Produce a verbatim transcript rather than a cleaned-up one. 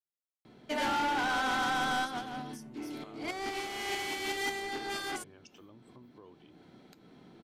Herstellung von Brody.